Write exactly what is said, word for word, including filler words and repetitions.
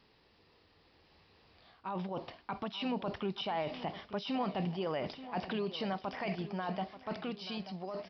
А вот, а почему подключается? Почему он так делает? Отключено, подходить надо, подключить, вот.